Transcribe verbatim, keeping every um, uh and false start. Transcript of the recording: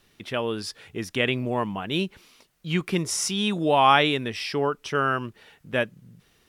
N H L is is getting more money. You can see why in the short term that